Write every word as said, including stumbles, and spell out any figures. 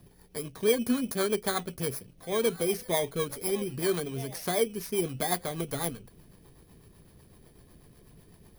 and cleared to enter the competition. Florida baseball coach Andy Bierman was excited to see him back on the diamond.